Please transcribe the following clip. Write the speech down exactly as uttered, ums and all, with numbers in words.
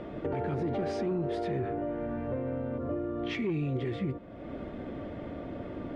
because it just seems to change as you